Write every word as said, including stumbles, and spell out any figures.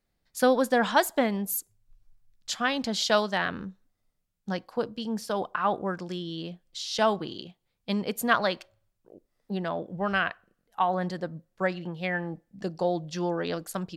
So it was their husbands trying to show them, like, quit being so outwardly showy. And it's not like, you know, we're not all into the braiding hair and the gold jewelry like some people